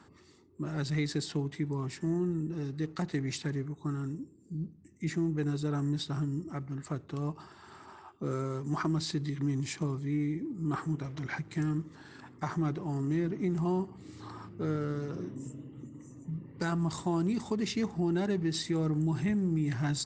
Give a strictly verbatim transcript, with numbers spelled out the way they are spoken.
از حیث صوتی باشون دقت بیشتری بکنن. ایشون به نظرم مثل هم عبدالفتاح، محمد صدیق منشاوی، محمود عبدالحکم، احمد عامر، اینها بمخوانی خودش یه هنر بسیار مهمی هست